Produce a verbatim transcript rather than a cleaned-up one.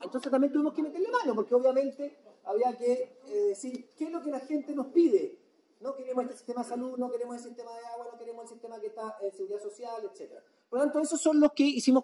Entonces también tuvimos que meterle mano, porque obviamente había que eh, decir qué es lo que la gente nos pide. No queremos este sistema de salud, no queremos el sistema de agua, no queremos el sistema que está en seguridad social, etcétera. Por lo tanto, esos son los que hicimos